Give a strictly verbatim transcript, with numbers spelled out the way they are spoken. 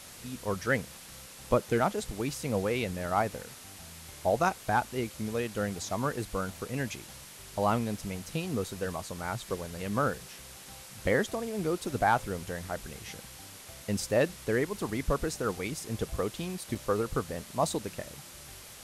eat, or drink. But they're not just wasting away in there either. All that fat they accumulated during the summer is burned for energy, allowing them to maintain most of their muscle mass for when they emerge. Bears don't even go to the bathroom during hibernation. Instead, they're able to repurpose their waste into proteins to further prevent muscle decay.